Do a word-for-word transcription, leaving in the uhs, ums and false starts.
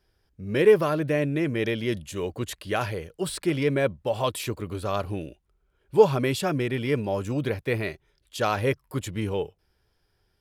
मेरे वालिदैन ने मेरे लिए जो कुछ किया है उसके लिए मैं बहुत शुक्रगुज़ार हूँ। वो हमेशा मेरे लिए मौजूद रहते हैं, चाहे कुछ भी हो।